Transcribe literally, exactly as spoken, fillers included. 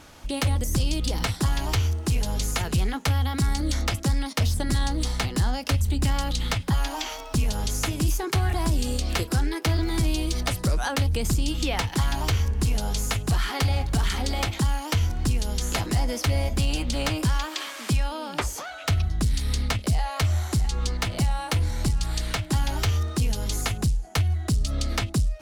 Quería decir ya adiós. Está bien o para mal, esto no es personal, no hay nada que explicar. Adiós. Si dicen por ahí que con aquel me vi, es probable que sí, ya adiós. Bájale, bájale, adiós. Ya me despedí de adiós. Yeah, yeah, adiós.